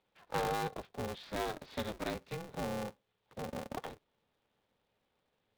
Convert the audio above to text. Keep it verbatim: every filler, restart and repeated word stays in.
Uh, of course, uh, celebrating or, or what?